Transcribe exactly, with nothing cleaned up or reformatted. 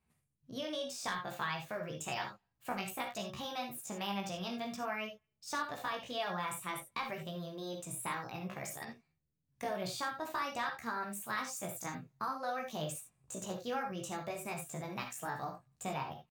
You need Shopify for retail. From accepting payments to managing inventory, Shopify P O S has everything you need to sell in person. Go to shopify.com slash system, all lowercase, to take your retail business to the next level today.